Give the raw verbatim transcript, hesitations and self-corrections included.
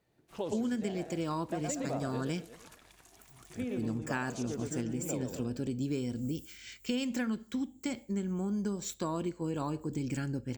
Una delle tre opere spagnole, quindi Don Carlo, Forza del Destino, Il Trovatore di Verdi, che entrano tutte nel mondo storico eroico del grande operaio.